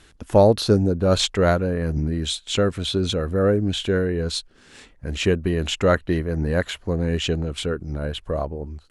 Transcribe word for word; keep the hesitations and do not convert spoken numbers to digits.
The faults in the dust strata in these surfaces are very mysterious and should be instructive in the explanation of certain ice problems.